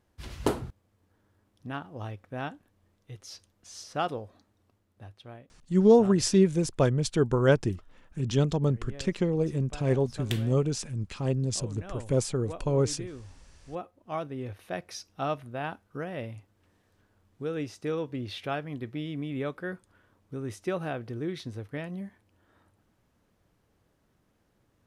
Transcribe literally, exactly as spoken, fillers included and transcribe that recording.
Not like that. It's subtle. That's right. You will subtle. Receive this by Mister Baretti, a gentleman particularly entitled to the notice and kindness oh, of the no. professor of what poesy. What are the effects of that ray? Will he still be striving to be mediocre? Will he still have delusions of grandeur?